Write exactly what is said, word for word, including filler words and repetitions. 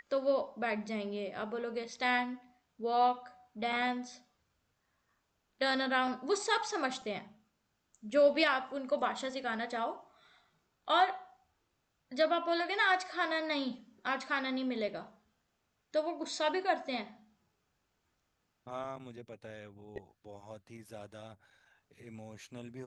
तो वो बैठ जाएंगे। आप बोलोगे stand, walk, dance, turn around, वो सब समझते हैं, जो भी आप उनको भाषा सिखाना चाहो। और जब आप बोलोगे ना आज खाना नहीं, आज खाना नहीं मिलेगा, तो वो गुस्सा भी करते हैं। हाँ मुझे पता है, वो बहुत ही ज्यादा इमोशनल भी